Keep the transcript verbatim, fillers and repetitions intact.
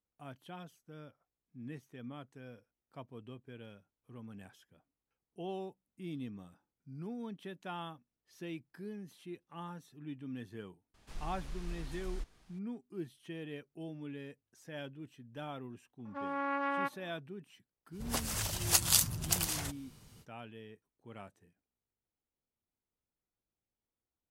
această nestemată capodoperă românească. O inimă, nu înceta să-i cânți și azi lui Dumnezeu. Azi Dumnezeu nu îți cere, omule, să-i aduci daruri scumpe, ci să-i aduci cânturi inimii tale curate.